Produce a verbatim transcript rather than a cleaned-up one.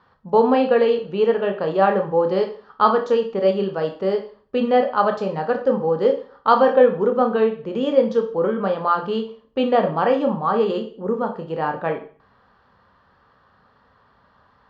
பொம்மைகளை வீரர்கள் கையாளும் போது அவற்றை திரையில் வைத்து பின்னர் அவற்றை நகர்த்தும் போது அவர்கள் உருவங்கள் திடீரென்று பொருள்மயமாகி பின்னர் மறையும் மாயையை உருவாக்குகிறார்கள்.